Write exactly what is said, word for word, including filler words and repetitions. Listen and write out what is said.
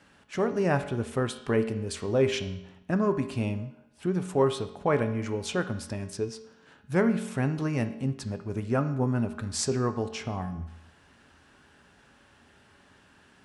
Shortly after the first break in this relation, Emo became, through the force of quite unusual circumstances, very friendly and intimate with a young woman of considerable charm.